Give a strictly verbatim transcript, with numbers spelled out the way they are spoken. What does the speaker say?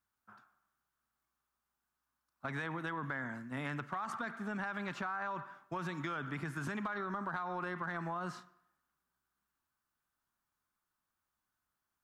Like they were, they were barren. And the prospect of them having a child wasn't good, because does anybody remember how old Abraham was?